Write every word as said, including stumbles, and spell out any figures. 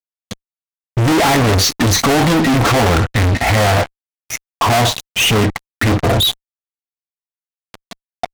The iris is golden in color and has cross-shaped pupils.